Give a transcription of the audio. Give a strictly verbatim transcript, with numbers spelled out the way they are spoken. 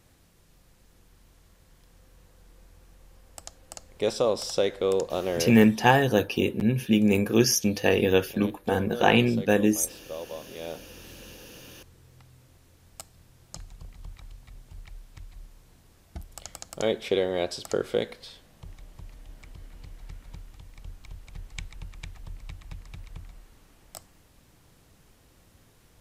Kontinentalraketen fliegen den größten Teil ihrer Flugbahn rein ballistisch. Alright, Chittering Rats is perfect.